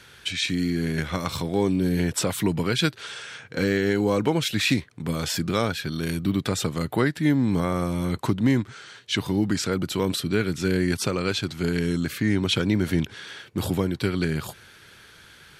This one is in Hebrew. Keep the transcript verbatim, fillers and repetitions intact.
שישי האחרון צף לו ברשת. הוא האלבום השלישי בסדרה של דודו טסה והקווייטים. הקודמים שוחררו בישראל בצורה מסודרת, זה יצא לרשת ולפי מה שאני מבין מכוון יותר ל...